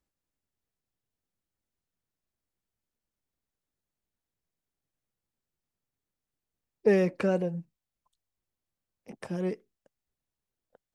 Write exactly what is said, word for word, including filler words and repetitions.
É, cara, cara,